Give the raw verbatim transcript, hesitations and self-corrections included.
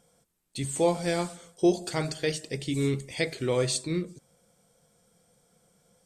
Die vorher hochkant rechteckigen Heckleuchten